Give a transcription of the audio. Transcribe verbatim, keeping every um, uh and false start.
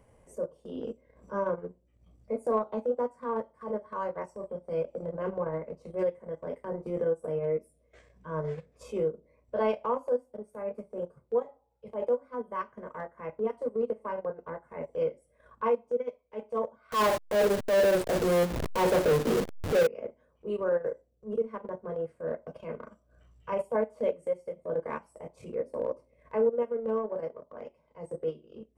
so key. Um, and so I think that's how kind of how I wrestled with it in the memoir, and to really kind of like undo those layers um, too. But I also am starting to think, what if I don't have that kind of archive? We have to redefine what an archive is. I didn't, I don't have any photos of me as a baby, period. We were, we didn't have enough money for a camera. I started to exist in photographs at two years old. I will never know what I look like as a baby